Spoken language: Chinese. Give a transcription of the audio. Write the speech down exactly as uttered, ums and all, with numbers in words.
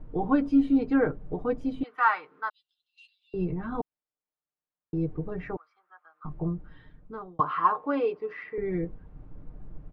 我会继续，就是我会继续在那边，然后也不会是我现在的老公。那我还会就是